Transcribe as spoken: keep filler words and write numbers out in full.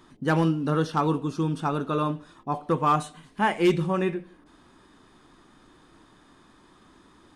যেমন ধরো সাগর কুসুম, সাগর কলম, অক্টোপাস, হ্যাঁ এই ধরনের